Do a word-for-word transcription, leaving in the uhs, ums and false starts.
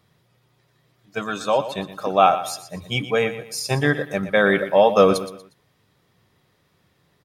The resultant collapse and heat wave cindered and buried all those